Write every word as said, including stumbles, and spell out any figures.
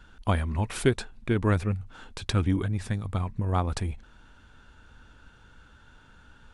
I am not fit, dear brethren, to tell you anything about morality.